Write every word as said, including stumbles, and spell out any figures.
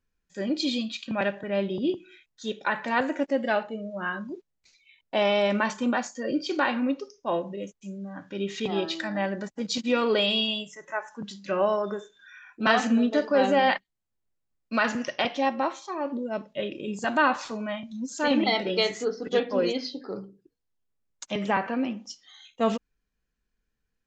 bastante gente que mora por ali, que atrás da catedral tem um lago, é, mas tem bastante bairro muito pobre, assim, na periferia de Canela, bastante violência, tráfico de drogas, mas Nossa, muita coisa... Mas é que é abafado, eles abafam, né? Não sai na imprensa. Sim, né? Porque é super turístico. Exatamente.